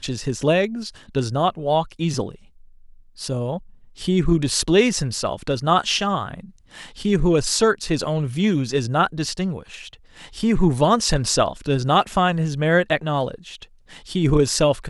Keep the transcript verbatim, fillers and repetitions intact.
stretches his legs does not walk easily. So, he who displays himself does not shine. He who asserts his own views is not distinguished. He who vaunts himself does not find his merit acknowledged. He who is self